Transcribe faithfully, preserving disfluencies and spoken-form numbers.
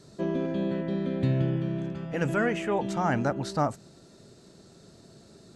In a very short time, that will start